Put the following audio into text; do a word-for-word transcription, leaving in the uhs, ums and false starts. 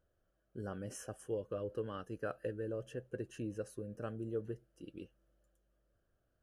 La messa a fuoco automatica è veloce e precisa su entrambi gli obiettivi.